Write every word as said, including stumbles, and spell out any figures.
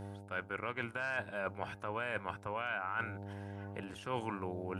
طيب الراجل ده آه، محتواه محتواه عن الشغل